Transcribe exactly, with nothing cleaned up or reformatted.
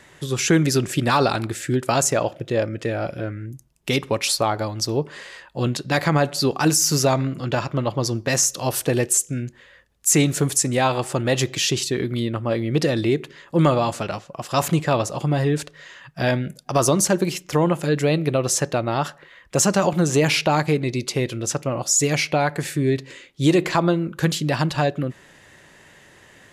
so schön wie so ein Finale angefühlt, war es ja auch mit der, mit der ähm, Gatewatch-Saga und so. Und da kam halt so alles zusammen und da hat man noch mal so ein Best-of der letzten zehn, fünfzehn Jahre von Magic-Geschichte irgendwie noch mal irgendwie miterlebt. Und man war auf, halt auf, auf Ravnica, was auch immer hilft. Ähm, aber sonst halt wirklich Throne of Eldraine, genau das Set danach. Das hatte auch eine sehr starke Identität und das hat man auch sehr stark gefühlt. Jede Common könnte ich in der Hand halten und